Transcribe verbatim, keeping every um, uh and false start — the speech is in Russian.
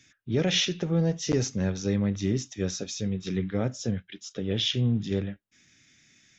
Я рассчитываю на тесное взаимодействие со всеми делегациями в предстоящие недели.